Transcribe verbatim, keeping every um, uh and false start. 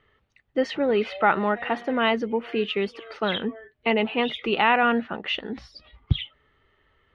This release brought more customizable features to Plone, and enhanced the add-on functions.